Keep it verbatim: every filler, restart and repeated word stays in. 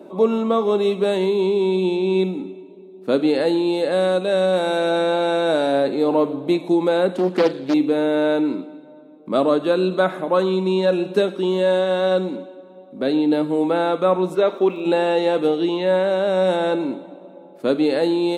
المغربين فبأي آلاء ربكما تكذبان مرج البحرين يلتقيان بينهما برزخ لا يبغيان فبأي